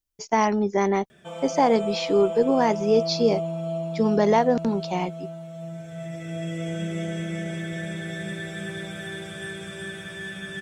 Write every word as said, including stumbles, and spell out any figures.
سر میزند. پسر بیشعور بگو قضیه چیه؟ جون به لبمون کردی.